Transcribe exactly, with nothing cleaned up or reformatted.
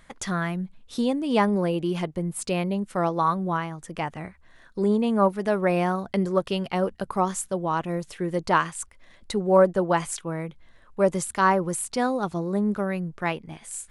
At that time, he and the young lady had been standing for a long while together, leaning over the rail and looking out across the water through the dusk toward the westward, where the sky was still of a lingering brightness.